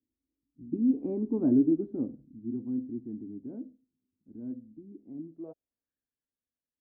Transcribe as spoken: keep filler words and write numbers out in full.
DN को value दिएको छ zero point three सेन्टिमिटर र डीएन प्लस